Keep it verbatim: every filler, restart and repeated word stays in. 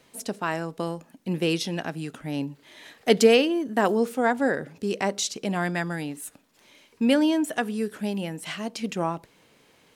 Unjustifiable invasion of Ukraine, a day that will forever be etched in our memories. Millions of Ukrainians had to drop